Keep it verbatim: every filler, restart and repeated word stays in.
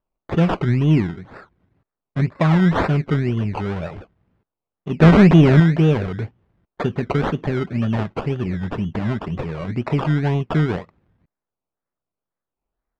Just move, and find something you enjoy. It doesn't do any good to participate in an activity that you don't enjoy because you won't do it.